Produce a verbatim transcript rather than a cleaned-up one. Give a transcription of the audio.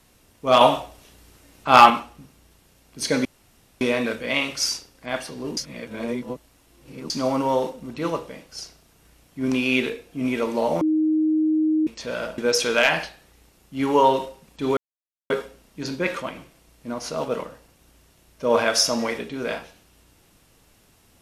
Well, um, it's going to be the end of banks, absolutely. And no one will deal with banks. You need you need a loan to do this or that. You will do it using Bitcoin in El Salvador. They'll have some way to do that.